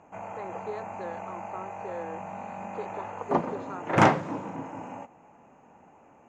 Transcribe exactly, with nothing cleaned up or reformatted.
t'inquiètes euh, en tant que, que, qu'artiste, que chanteur?